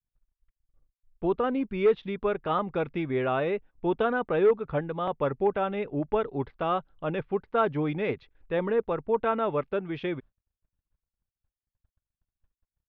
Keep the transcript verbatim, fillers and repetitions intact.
પોતાની પીએચડી પર કામ કરતી વેળાએ પોતાના પ્રયોગખંડમાં પરપોટાને ઉપર ઊઠતા અને ફૂટતા જોઈને જ તેમણે પરપોટાના વર્તન વિશે